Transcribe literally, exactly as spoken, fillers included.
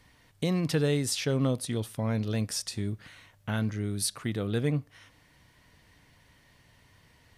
In today's show notes, you'll find links to Andrew's Credo Living,